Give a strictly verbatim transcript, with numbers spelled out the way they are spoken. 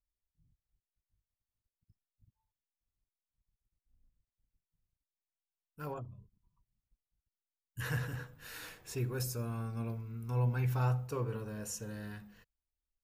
Ah, wow. Sì, questo non l'ho non l'ho mai fatto, però deve essere...